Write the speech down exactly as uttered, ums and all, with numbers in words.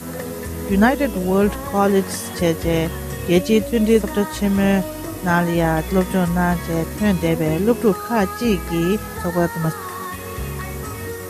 United World College 제제 예지 춘디부터 치면 나리아 글로존나 제 트렌데베 룩루 카지기 저거도